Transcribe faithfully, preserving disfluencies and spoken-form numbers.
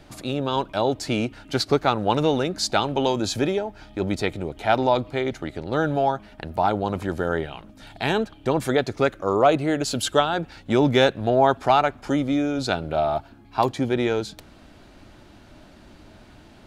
E-mount L T, just click on one of the links down below this video. You'll be taken to a catalog page where you can learn more and buy one of your very own. And don't forget to click right here to subscribe. You'll get more product previews and uh, how-to videos